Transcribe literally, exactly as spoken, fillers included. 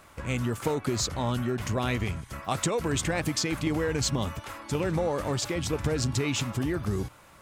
and your focus on your driving. October is Traffic Safety Awareness Month. To learn more or schedule a presentation for your group,